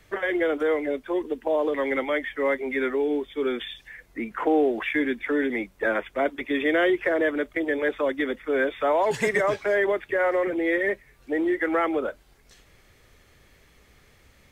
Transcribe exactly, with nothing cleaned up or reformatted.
What I'm going to do, I'm going to talk to the pilot. I'm going to make sure I can get it all sort of, the call shooted through to me, uh, Spud, because you know you can't have an opinion unless I give it first. So I'll give you, I'll tell you what's going on in the air, and then you can run with it.